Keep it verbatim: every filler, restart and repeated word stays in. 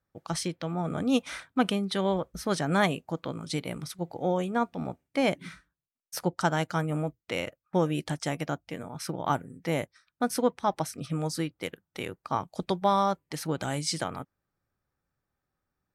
おかしいと思うのに、まあ、現状そうじゃないことの事例もすごく多いなと思って、すごく課題感に思って フォービー 立ち上げたっていうのはすごいあるんで、まあ、すごいパーパスに紐づいてるっていうか、言葉ってすごい大事だな。